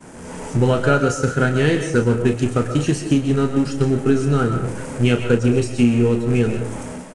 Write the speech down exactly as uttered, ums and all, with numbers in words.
Блокада сохраняется вопреки фактически единодушному признанию необходимости ее отмены.